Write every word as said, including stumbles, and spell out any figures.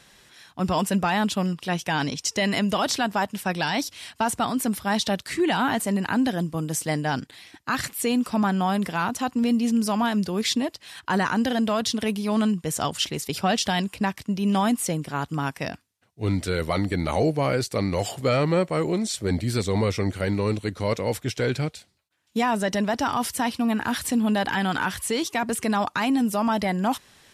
Und bei uns in Bayern schon gleich gar nicht. Denn im deutschlandweiten Vergleich war es bei uns im Freistaat kühler als in den anderen Bundesländern. achtzehn Komma neun Grad hatten wir in diesem Sommer im Durchschnitt. Alle anderen deutschen Regionen, bis auf Schleswig-Holstein, knackten die neunzehn Grad Marke. Und äh, wann genau war es dann noch wärmer bei uns, wenn dieser Sommer schon keinen neuen Rekord aufgestellt hat? Ja, seit den Wetteraufzeichnungen achtzehnhunderteinundachtzig gab es genau einen Sommer, der noch